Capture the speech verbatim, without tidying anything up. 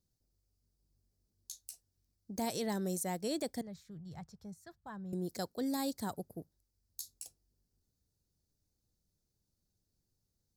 Da'ira mai zagaye da kalar shuɗi a cikin siffa mai miƙaƙƙun layuka uku.